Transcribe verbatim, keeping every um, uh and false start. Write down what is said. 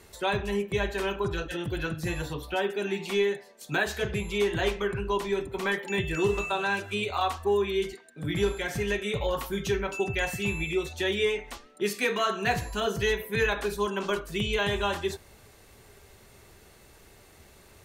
Subscribe नहीं किया channel को चैनल को जल्दी से सब्सक्राइब कर लीजिए, स्मैश कर दीजिए लाइक बटन को भी और कमेंट में जरूर बताना कि आपको ये वीडियो कैसी लगी और फ्यूचर में आपको कैसी वीडियोस चाहिए। इसके बाद नेक्स्ट थर्सडे फिर एपिसोड नंबर थ्री आएगा जिस